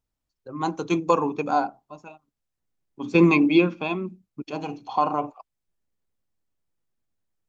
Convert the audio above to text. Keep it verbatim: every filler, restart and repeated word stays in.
لما انت تكبر وتبقى مثلا وسن كبير، فاهم، مش قادر تتحرك.